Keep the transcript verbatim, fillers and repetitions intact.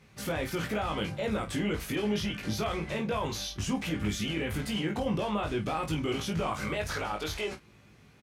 vijftig kramen en natuurlijk veel muziek, zang en dans. Zoek je plezier en vertier? Kom dan naar de Batenburgse Dag met gratis kind.